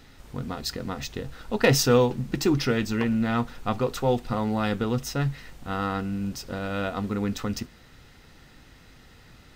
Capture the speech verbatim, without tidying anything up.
We might just get matched here. Okay, so the two trades are in now. I've got twelve pound liability, and uh, I'm going to win twenty.